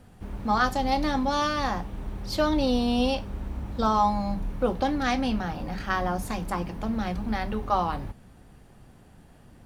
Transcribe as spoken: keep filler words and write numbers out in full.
หมออาจจะแนะนำว่าช่วงนี้ลองปลูกต้นไม้ใหม่ๆนะคะแล้วใส่ใจกับต้นไม้พวกนั้นดูก่อน